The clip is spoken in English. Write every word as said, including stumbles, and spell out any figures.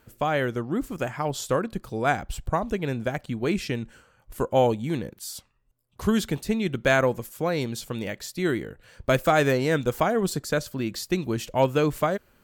fire, the roof of the house started to collapse, prompting an evacuation for all units. Crews continued to battle the flames from the exterior. By five a.m., the fire was successfully extinguished, although fire